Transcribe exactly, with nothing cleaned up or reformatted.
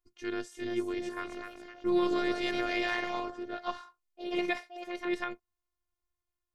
觉得习以为常了。如果说你今天没有 A I 的话，我觉得啊，应该非常。